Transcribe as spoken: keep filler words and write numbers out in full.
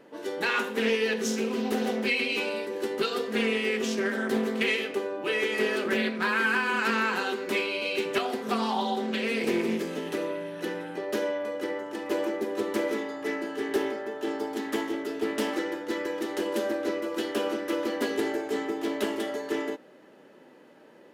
Not meant to be the picture kept will remind me. Don't call me.